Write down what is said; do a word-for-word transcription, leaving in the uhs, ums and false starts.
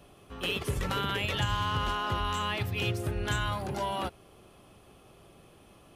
It's my life, it's now or